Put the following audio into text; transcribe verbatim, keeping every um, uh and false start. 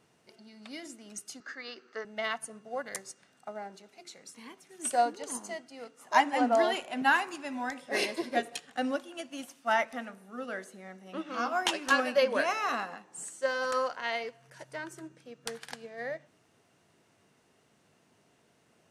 You use these to create the mats and borders around your pictures. That's really so cool. So just to do a quick I'm, I'm little... really, and now I'm even more curious because I'm looking at these flat kind of rulers here and thinking, mm-hmm. how are like you how going do they work? Yeah. So I cut down some paper here.